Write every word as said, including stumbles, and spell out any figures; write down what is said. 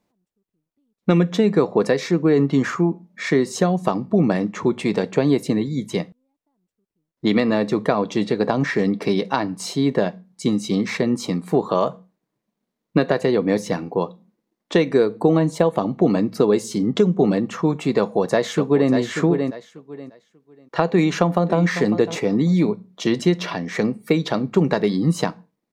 那么这个火灾事故认定书是消防部门出具的专业性的意见，里面呢就告知这个当事人可以按期的进行申请复核。那大家有没有想过，这个公安消防部门作为行政部门出具的火灾事故认定书，它对于双方当事人的权利义务直接产生非常重大的影响。